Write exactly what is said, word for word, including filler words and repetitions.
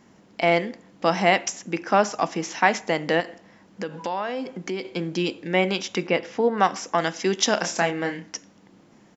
And, perhaps because of his high standard, the boy did indeed manage to get full marks on a future assignment